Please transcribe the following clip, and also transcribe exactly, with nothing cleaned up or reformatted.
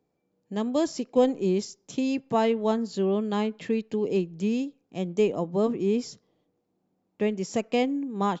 number sequence is T five one zero nine three two eight D and date of birth is twenty second March